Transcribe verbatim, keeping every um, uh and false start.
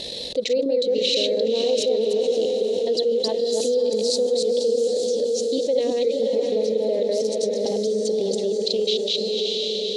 The dreamer, to be sure, lies down deeply, as we have seen in so many cases, even after he has learned their lessons by means of the interpretation.